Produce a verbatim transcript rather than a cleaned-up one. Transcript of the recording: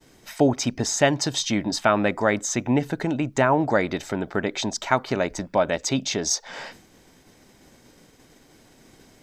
forty percent of students found their grades significantly downgraded from the predictions calculated by their teachers.